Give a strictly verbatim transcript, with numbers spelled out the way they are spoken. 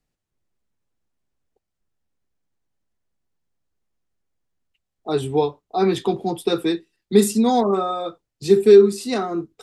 Ah, je vois. Ah, mais je comprends tout à fait. Mais sinon, euh, j'ai fait aussi un